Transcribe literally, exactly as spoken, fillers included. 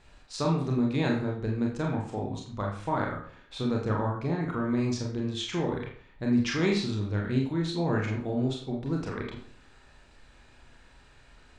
Some of them again have been metamorphosed by fire, so that their organic remains have been destroyed, and the traces of their aqueous origin almost obliterated.